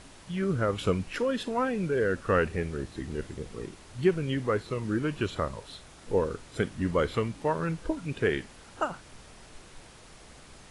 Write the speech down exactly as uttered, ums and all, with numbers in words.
"You have some choice wine there," cried Henry significantly, "given you by some religious house, or sent you by some foreign potentate. Ha!"